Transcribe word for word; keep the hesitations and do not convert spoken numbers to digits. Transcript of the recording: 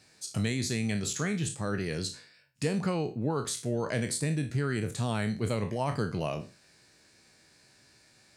It's amazing, and the strangest part is, Demko works for an extended period of time without a blocker glove.